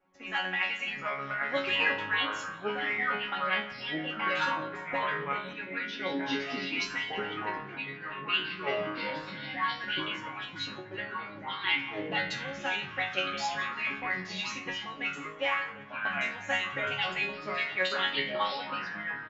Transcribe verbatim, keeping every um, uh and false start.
On the magazine, look at your prints, look at your content, and the original just because you type it in the computer quality is going to literally lie. That dual-sided printing is extremely important. Did you see this whole big stack of dual-sided printing I was able to do here? So I'm getting all of these